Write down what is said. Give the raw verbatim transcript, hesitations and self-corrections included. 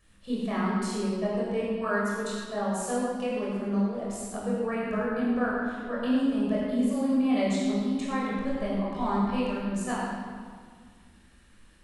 He found, too, that the big words which fell so wickedly from the lips of the great Burton and Burt were anything but easily managed when he tried to put them upon paper himself.